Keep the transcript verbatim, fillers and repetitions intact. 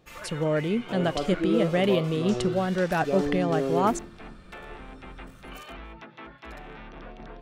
sorority and left Hippie and Reddy and me to wander about Oakdale like lost